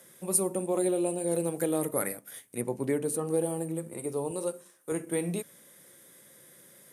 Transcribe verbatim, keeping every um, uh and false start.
Compass ഒട്ടും പുറകിലല്ല എന്ന കാര്യം നമുക്ക് എല്ലാവർക്കും അറിയാം. ഇനിയിപ്പോൾ പുതിയ ടെസ്റ്റ് ഓൺ വരികയാണെങ്കിലും എനിക്ക് തോന്നുന്നത് ഒരു ട്വൻറ്റി